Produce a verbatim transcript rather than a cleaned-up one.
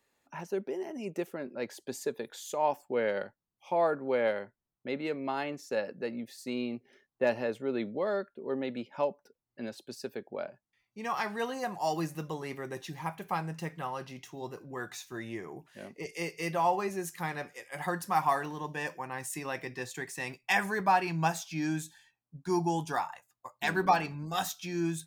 has there been any different, like, specific software, hardware, maybe a mindset that you've seen that has really worked or maybe helped in a specific way? You know, I really am always the believer that you have to find the technology tool that works for you. Yeah. It, it, it always is kind of, it, it hurts my heart a little bit when I see like a district saying everybody must use Google Drive or everybody mm-hmm. must use